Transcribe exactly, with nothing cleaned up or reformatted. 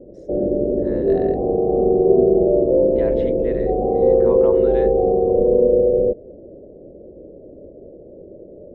Ee, gerçekleri, e, kavramları